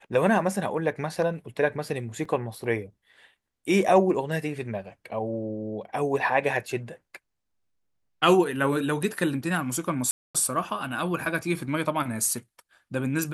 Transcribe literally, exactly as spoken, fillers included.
لو انا مثلا هقول لك مثلا قلت لك مثلا الموسيقى المصريه، ايه اول اغنيه تيجي في دماغك او اول حاجه هتشدك؟ او لو لو جيت كلمتني عن الموسيقى المصريه، الصراحه انا اول حاجه تيجي في دماغي طبعا هي الست. ده بالنسبه